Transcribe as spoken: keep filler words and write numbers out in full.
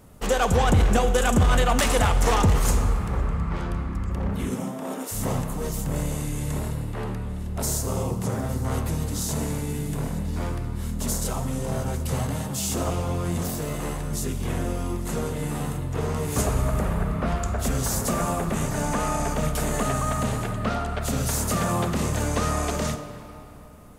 That I want it, know that I'm on it, I'll make it, I promise. You don't wanna fuck with me. A slow burn like a disease. Just tell me that I can and show you things that you couldn't believe. Just tell me that I can. Just tell me that